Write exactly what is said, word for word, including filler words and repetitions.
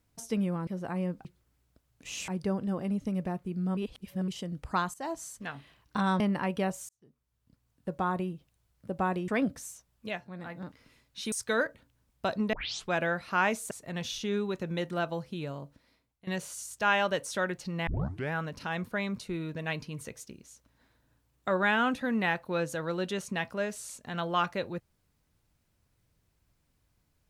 trusting you on because I am I don't know anything about the mummification process. No. Um, and I guess the body the body shrinks. Yeah. When it, I, uh, she skirt, button-down sweater, high size, and a shoe with a mid-level heel in a style that started to narrow down the time frame to the nineteen sixties. Around her neck was a religious necklace and a locket with